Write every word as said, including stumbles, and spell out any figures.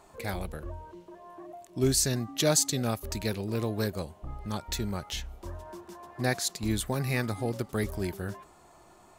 caliber. Loosen just enough to get a little wiggle, not too much. Next, use one hand to hold the brake lever